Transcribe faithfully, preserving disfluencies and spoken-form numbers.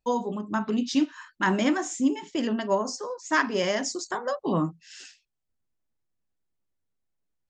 novo, muito mais bonitinho, mas mesmo assim, minha filha, o negócio, sabe, é assustador.